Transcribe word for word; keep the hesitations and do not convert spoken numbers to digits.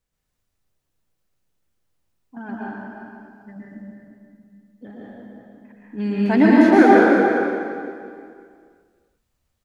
嗯，嗯，对，嗯，反正不是